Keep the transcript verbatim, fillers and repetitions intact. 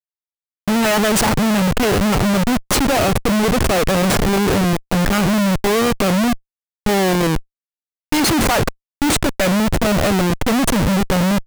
Nu har jeg været sammen med nogle kære, og når vi tit og ofte mødte folk, der også er øh, omgang med nogle både i Danmark, øh, det er som folk husker Danmark for at lave kendetegn i Danmark.